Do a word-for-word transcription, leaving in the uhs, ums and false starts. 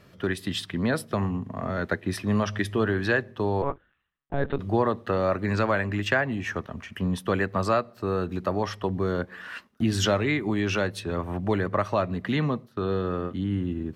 туристическим местом. Так, если немножко историю взять, то этот город организовали англичане еще там чуть ли не сто лет назад для того, чтобы из жары уезжать в более прохладный климат и